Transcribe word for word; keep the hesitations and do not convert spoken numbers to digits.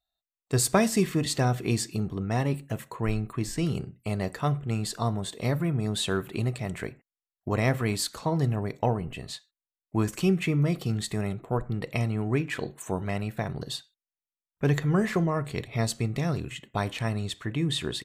The spicy foodstuff is emblematic of Korean cuisine and accompanies almost every meal served in the country, whatever its culinary origins, with kimchi making still an important annual ritual for many families. But the commercial market has been deluged by Chinese producers